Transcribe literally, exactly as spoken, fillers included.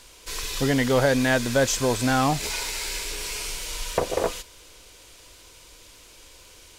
We're going to go ahead and add the vegetables now.